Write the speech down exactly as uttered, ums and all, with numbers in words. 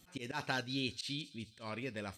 è data a dieci vittorie della